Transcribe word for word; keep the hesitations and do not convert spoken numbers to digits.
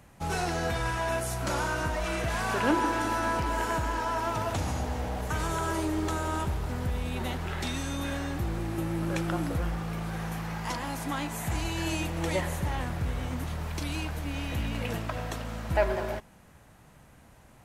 Turun. Belakang turun. Udah. Bentar, bentar.